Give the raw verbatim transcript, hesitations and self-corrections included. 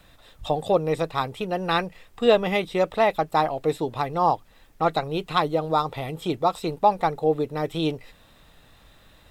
ของคนในสถานที่นั้นๆเพื่อไม่ให้เชื้อแพร่กระจายออกไปสู่ภายนอกนอกจากนี้ไทยยังวางแผนฉีดวัคซีนป้องกันโควิด สิบเก้า